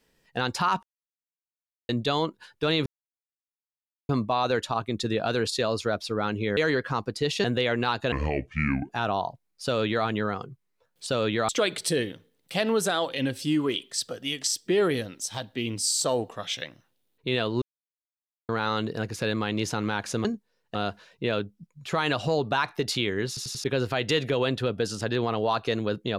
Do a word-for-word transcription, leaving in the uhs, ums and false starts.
And on top, and don't don't even bother talking to the other sales reps around here. They are your competition, and they are not going to help you at all. So you're on your own. So you're on- Strike two. Ken was out in a few weeks, but the experience had been soul-crushing. You know, around, like I said, in my Nissan Maxima, uh, you know, trying to hold back the tears, because if I did go into a business, I didn't want to walk in with, you know,